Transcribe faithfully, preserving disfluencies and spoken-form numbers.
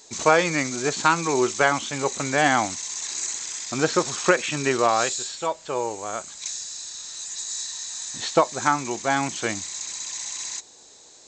complaining that this handle was bouncing up and down, and this little friction device has stopped all that. It stopped the handle bouncing.